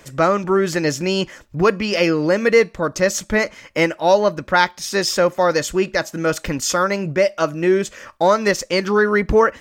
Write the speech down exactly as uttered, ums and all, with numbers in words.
bone bruise in his knee, would be a limited participant in all of the practices so far this week. That's the most concerning bit of news on this injury report.